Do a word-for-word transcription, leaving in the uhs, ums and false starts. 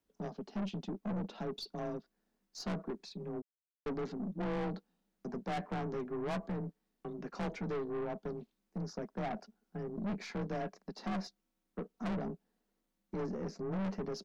of attention to other types of subgroups, you know, where they live in the world, the background they grew up in, um, the culture they grew up in, things like that, and make sure that the test item is as limited as